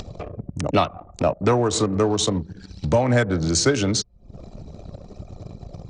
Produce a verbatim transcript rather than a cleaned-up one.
No. None. No. There were some. There were some boneheaded decisions.